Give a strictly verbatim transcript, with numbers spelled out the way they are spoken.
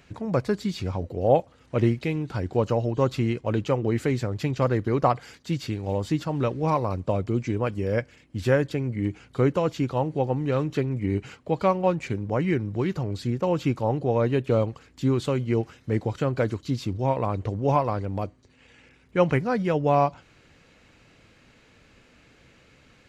公物質支持嘅後果，我哋已經提過咗好多次，我哋將會非常清楚地表達支持俄羅斯侵略烏克蘭代表住乜嘢。而且正如佢多次講過咁樣，正如國家安全委員會同事多次講過嘅一樣，只要需要，美國將繼續支持烏克蘭同烏克蘭人民。讓皮埃爾又話，